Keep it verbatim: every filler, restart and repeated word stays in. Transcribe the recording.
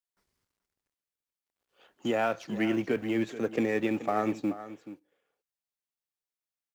Yeah, it's really good news for the Canadian fans, and